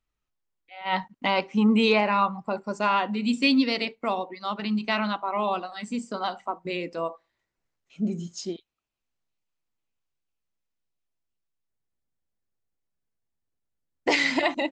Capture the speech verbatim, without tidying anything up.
Eh, eh, quindi era un qualcosa, dei disegni veri e propri, no? Per indicare una parola, non esiste un alfabeto. Quindi dici,